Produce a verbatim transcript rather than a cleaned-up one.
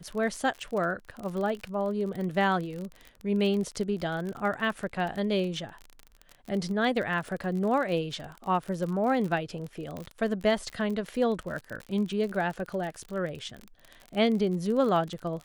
where such work of like volume and value remains to be done are Africa and Asia, and neither Africa nor Asia offers a more inviting field for the best kind of field worker in geographical exploration and in zoological